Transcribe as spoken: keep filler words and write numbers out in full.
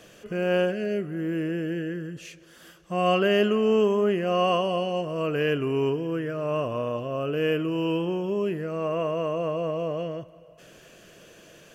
perish. Alleluia, alleluia, alleluia.